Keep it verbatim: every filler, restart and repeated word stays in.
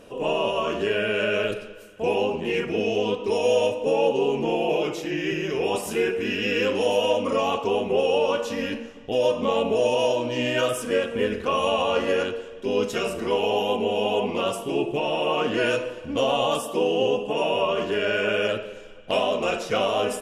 Поет, помни, будто в полуночи ослепило мраком очи, одна молния свет мелькает, туча с громом наступает, наступает, а начальство